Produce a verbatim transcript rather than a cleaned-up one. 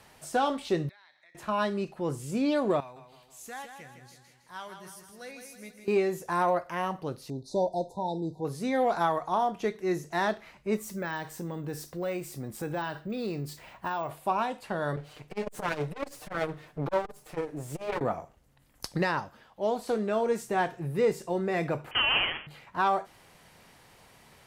assumption that at time equals zero seconds, our displacement is our amplitude. So at time equals zero, our object is at its maximum displacement. So that means our phi term inside this term goes to zero. Now, also notice that this omega prime, our